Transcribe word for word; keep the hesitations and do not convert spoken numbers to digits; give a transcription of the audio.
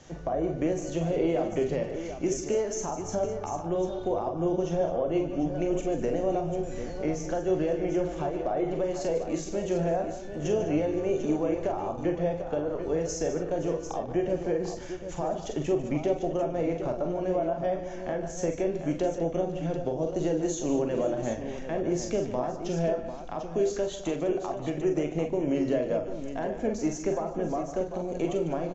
Five base जो है ये अपडेट है। इसके साथ साथ आप लोग को आप लोगों को जो है और एक गुड न्यूज में देने वाला हूँ। इसका जो Realme जो फाइव आई डिवाइस है इसमें जो है जो Realme यू आई का अपडेट है, कलर ओ एस सेवन का जो अपडेट है फ्रेंड्स, फर्स्ट जो बीटा प्रोग्राम है ये खत्म होने वाला है एंड सेकेंड बीटा प्रोग्राम जो है बहुत ही जल्दी शुरू होने वाला है एंड इसके बाद जो है आपको इसका स्टेबल अपडेट भी देखने को मिल जाएगा। एंड फ्रेंड्स इसके बाद में बात करता हूँ ये जो माइक